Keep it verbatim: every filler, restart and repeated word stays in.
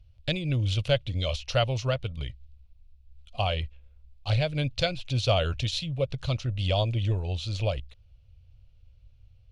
Any news affecting us travels rapidly. I, I have an intense desire to see what the country beyond the Urals is like.